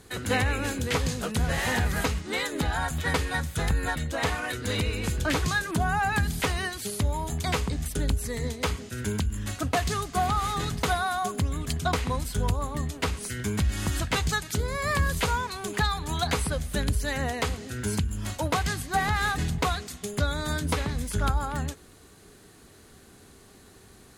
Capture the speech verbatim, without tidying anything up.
Apparently, apparently nothing, nothing, apparently. A human worth is so inexpensive compared to gold, the root of most wars. So pick the tears from countless offenses. What is left but guns and scars?